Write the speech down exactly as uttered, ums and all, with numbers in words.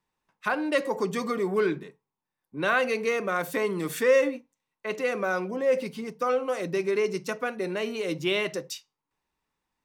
hande koko jogori wulde nange nge ma feñño feewi ete ma nguleki ki tolno e degereji capanɗe nayi e jeetati